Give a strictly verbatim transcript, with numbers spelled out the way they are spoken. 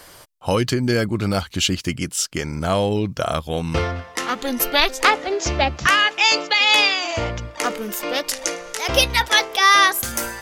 Heute in der Gute-Nacht-Geschichte geht's genau darum. Ab ins Bett, ab ins Bett, ab ins Bett, ab ins Bett, der Kinderpodcast.